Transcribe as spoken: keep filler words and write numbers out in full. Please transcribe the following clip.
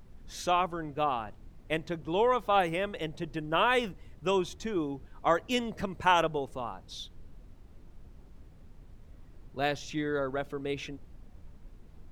sovereign God. And to glorify Him and to deny those two are incompatible thoughts. Last year, our Reformation